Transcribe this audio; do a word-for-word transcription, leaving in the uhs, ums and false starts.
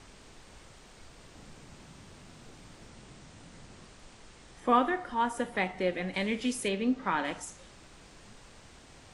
For other cost-effective and energy-saving products,